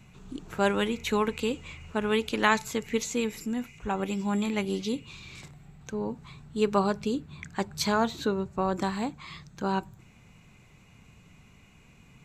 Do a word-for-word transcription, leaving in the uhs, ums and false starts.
फरवरी छोड़ के फरवरी के लास्ट से फिर से इसमें फ्लावरिंग होने लगेगी। तो ये बहुत ही अच्छा और शुभ पौधा है। तो आप